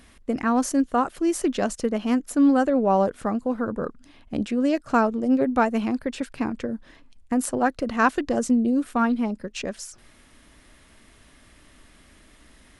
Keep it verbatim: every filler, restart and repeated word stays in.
Then Allison thoughtfully suggested a handsome leather wallet for Uncle Herbert, and Julia Cloud lingered by the handkerchief counter and selected half a dozen new fine handkerchiefs.